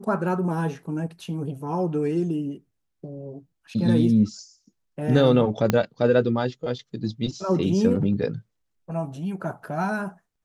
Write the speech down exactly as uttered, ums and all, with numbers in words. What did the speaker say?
quadrado mágico, né? Que tinha o Rivaldo, ele, o... acho que era isso. Isso. É, Não, não, o quadra- Quadrado Mágico eu acho que foi dois mil e seis, se eu não Ronaldinho, me engano. Ronaldinho, Kaká.